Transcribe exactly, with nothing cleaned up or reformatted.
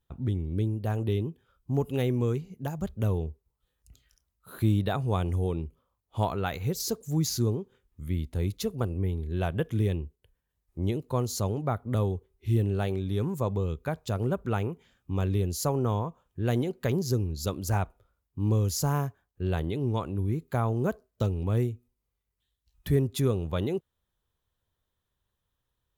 Bình minh đang đến, một ngày mới đã bắt đầu. Khi đã hoàn hồn, họ lại hết sức vui sướng vì thấy trước mặt mình là đất liền. Những con sóng bạc đầu hiền lành liếm vào bờ cát trắng lấp lánh, mà liền sau nó là những cánh rừng rậm rạp, mờ xa là những ngọn núi cao ngất tầng mây. Thuyền trưởng và những